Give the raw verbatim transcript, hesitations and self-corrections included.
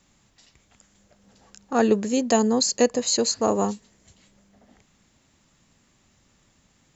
о любви донос это все слова